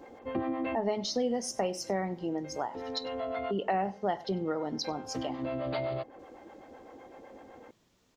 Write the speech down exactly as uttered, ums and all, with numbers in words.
Eventually the spacefaring humans left, the Earth left in ruins once again.